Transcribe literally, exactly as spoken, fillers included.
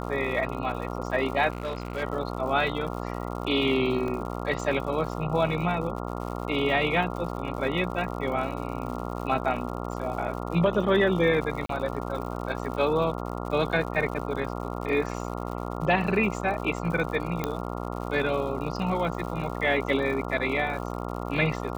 de animales. O sea, hay gatos, perros, caballos. Y este, el juego es un juego animado. Y hay gatos con metralletas que van matando. O sea, un Battle Royale de, de animales y tal. Así todo, todo caricaturesco. Es, da risa y es entretenido. Pero no es un juego así como que al que le dedicarías meses